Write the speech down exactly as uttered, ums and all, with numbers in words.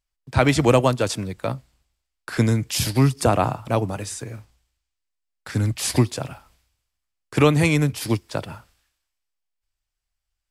다윗이 뭐라고 한 줄 아십니까? 그는 죽을 자라 라고 말했어요. 그는 죽을 자라. 그런 행위는 죽을 자라.